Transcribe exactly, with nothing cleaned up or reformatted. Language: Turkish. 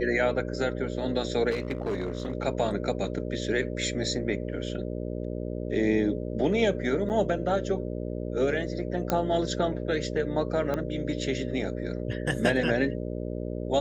yağda kızartıyorsun. Ondan sonra eti koyuyorsun. Kapağını kapatıp bir süre pişmesini bekliyorsun. Ee, bunu yapıyorum ama ben daha çok öğrencilikten kalma alışkanlıkla işte makarnanın bin bir çeşidini yapıyorum. Menemenin